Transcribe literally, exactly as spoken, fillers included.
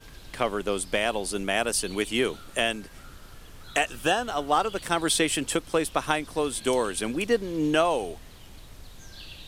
cover those battles in Madison with you. And at, then a lot of the conversation took place behind closed doors, and we didn't know